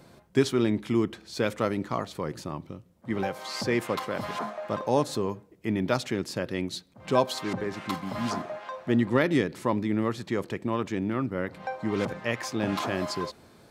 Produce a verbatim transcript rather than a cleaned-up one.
This will include self-driving cars, for example. We will have safer traffic, but also in industrial settings, jobs will basically be easier. When you graduate from the University of Technology in Nuremberg, you will have excellent chances